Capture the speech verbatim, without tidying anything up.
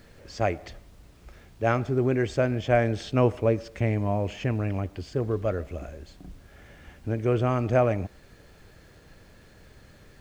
sight. Down through the winter sunshine, snowflakes came all shimmering like the silver butterflies. And it goes on telling,